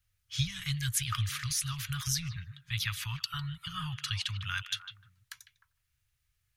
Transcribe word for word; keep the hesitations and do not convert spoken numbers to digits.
Hier ändert sie ihren Flusslauf nach Süden, welcher fortan ihre Hauptrichtung bleibt.